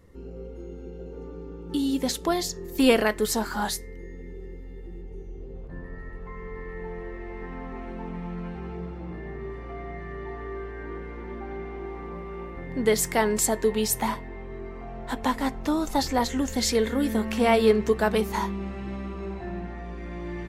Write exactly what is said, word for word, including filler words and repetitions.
Y después cierra tus ojos. Descansa tu vista. Apaga todas las luces y el ruido que hay en tu cabeza.